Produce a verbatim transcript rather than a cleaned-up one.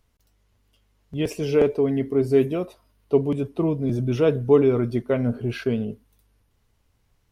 Если же этого не произойдет, то будет трудно избежать более радикальных решений.